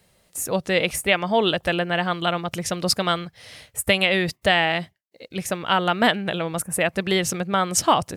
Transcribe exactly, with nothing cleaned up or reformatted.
åt det extrema hållet, eller när det handlar om att liksom, då ska man stänga ute liksom alla män, eller vad man ska säga, att det blir som ett manshat